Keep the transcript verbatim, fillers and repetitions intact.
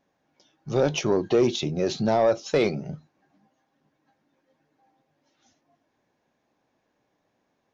Virtual dating is now a thing.